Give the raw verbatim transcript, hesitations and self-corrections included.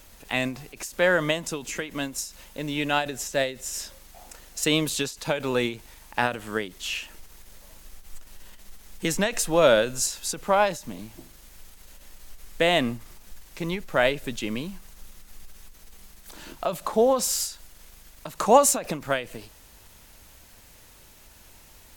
and experimental treatments in the United States seems just totally out of reach. His next words surprised me. Ben, can you pray for Jimmy? Of course, of course I can pray for him.